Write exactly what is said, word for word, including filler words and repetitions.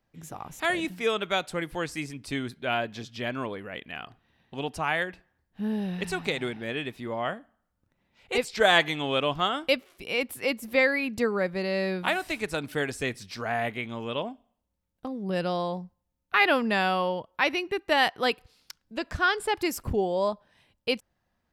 exhausted. How are you feeling about twenty-four season two uh, just generally right now? A little tired? It's okay to admit it if you are. It's it, dragging a little, huh? It, it's it's very derivative. I don't think it's unfair to say it's dragging a little. A little. I don't know. I think that that, like, the concept is cool. It's